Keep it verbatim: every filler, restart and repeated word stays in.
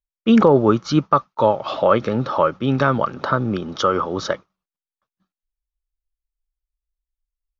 邊個會知北角海景台邊間雲吞麵最好食